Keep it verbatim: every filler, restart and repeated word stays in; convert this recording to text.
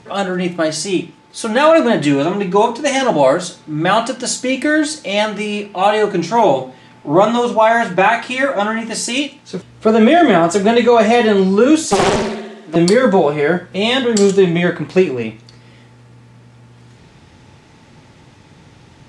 underneath my seat. So now what I'm going to do is I'm going to go up to the handlebars, mount up the speakers and the audio control, run those wires back here underneath the seat. So for the mirror mounts, I'm going to go ahead and loosen the mirror bolt here and remove the mirror completely.